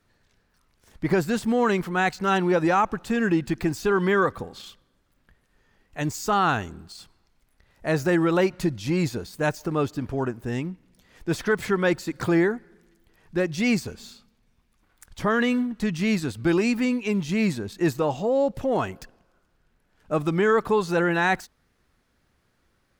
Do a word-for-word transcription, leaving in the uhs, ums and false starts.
Because this morning from Acts nine, we have the opportunity to consider miracles and signs as they relate to Jesus. That's the most important thing. The Scripture makes it clear that Jesus, turning to Jesus, believing in Jesus, is the whole point of the miracles that are in Acts.